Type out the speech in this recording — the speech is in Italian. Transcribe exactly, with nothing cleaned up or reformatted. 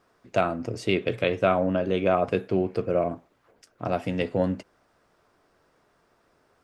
Tanto, sì, per carità uno è legato e tutto, però alla fin dei conti